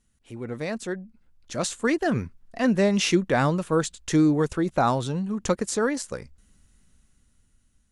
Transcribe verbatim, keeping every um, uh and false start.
He would have answered, just free them, and then shoot down the first two or three thousand who took it seriously.